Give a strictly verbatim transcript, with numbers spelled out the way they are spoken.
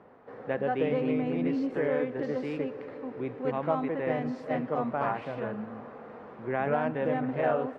that they may minister to the sick with competence and compassion. Grant them health